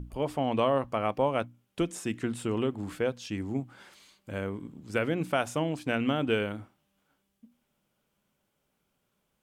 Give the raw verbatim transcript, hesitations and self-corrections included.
profondeur par rapport à toutes ces cultures-là que vous faites chez vous. Euh, vous avez une façon, finalement, de...